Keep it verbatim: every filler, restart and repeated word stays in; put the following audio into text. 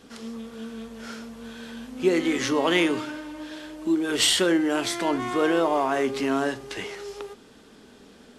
Il y a des journées où, où le seul instant de bonheur aura été un E P.